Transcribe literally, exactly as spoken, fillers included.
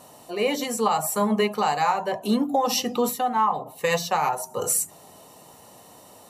legislação declarada inconstitucional, fecha aspas.